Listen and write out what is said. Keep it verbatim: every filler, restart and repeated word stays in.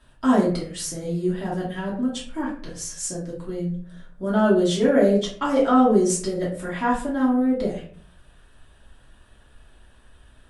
"I dare say you haven't had much practice," said the Queen. "When I was your age, I always did it for half an hour a day."